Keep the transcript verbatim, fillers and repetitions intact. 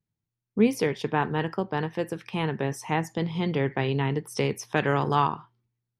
Research about medical benefits of cannabis has been hindered by United States federal law.